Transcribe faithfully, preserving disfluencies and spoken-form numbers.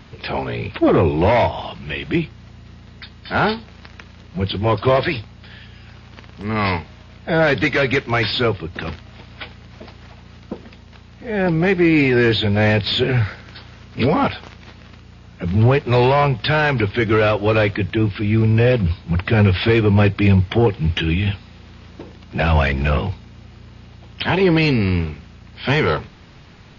Tony. For the law, maybe. Huh? Want some more coffee? No. I think I'll get myself a cup. Yeah, maybe there's an answer. What? I've been waiting a long time to figure out what I could do for you, Ned. What kind of favor might be important to you. Now I know. How do you mean, favor?